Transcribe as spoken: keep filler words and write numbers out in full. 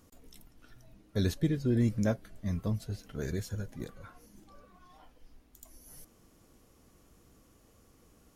El espíritu de Nic-Nac entonces regresa a la Tierra.